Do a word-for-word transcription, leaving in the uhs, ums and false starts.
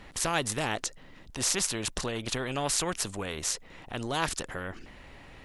Besides that, the sisters plagued her in all sorts of ways, and laughed at her.